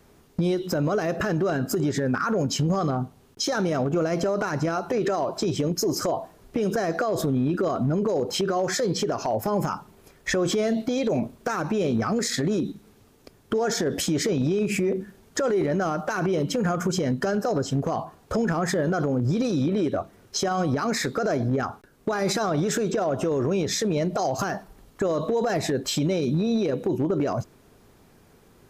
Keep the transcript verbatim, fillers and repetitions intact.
你怎么来判断自己是哪种情况呢？下面我就来教大家对照进行自测，并再告诉你一个能够提高肾气的好方法。首先，第一种，大便阳实力，多是脾肾阴虚，这类人呢，大便经常出现干燥的情况，通常是那种一粒一粒的，像羊屎疙瘩一样。晚上一睡觉就容易失眠盗汗，这多半是体内阴液不足的表现。